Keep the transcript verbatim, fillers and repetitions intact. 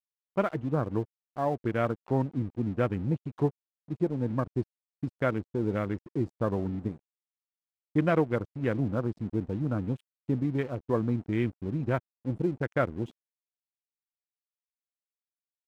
para ayudarlo a operar con impunidad en México, dijeron el martes fiscales federales estadounidenses. Genaro García Luna, de cincuenta y un años, quien vive actualmente en Florida, enfrenta cargos